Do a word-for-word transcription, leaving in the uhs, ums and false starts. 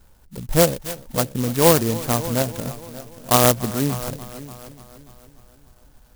The pits, like the majority in South America, are of the green type.